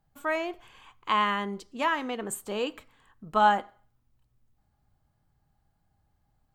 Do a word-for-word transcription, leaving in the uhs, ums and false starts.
afraid. And yeah, I made a mistake, but